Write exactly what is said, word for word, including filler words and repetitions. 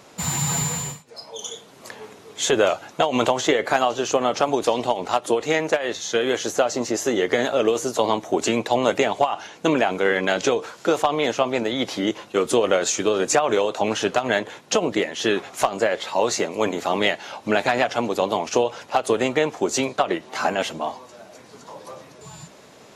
是的，那我们同时也看到是说呢，川普总统他昨天在十二月十四号星期四也跟俄罗斯总统普京通了电话，那么两个人呢就各方面双边的议题有做了许多的交流，同时当然重点是放在朝鲜问题方面。我们来看一下川普总统说他昨天跟普京到底谈了什么。